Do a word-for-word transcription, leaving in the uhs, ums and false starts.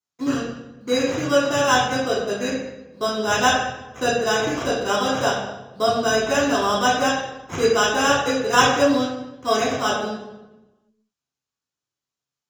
पूण देडशीं वर्सां राज्य करतकीर बंगालात सतराशे सतरा वर्सा बंगालच्या नवाबाच्या शेकातळाक एक राज्य म्हूण थोडें स्वातंत्र्य